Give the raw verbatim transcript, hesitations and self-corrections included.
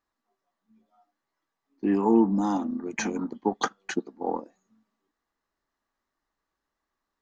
The old man returned the book to the boy.